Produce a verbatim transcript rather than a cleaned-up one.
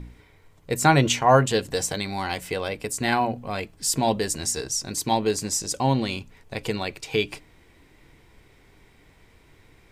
it's not in charge of this anymore. I feel like it's now like small businesses and small businesses only that can like take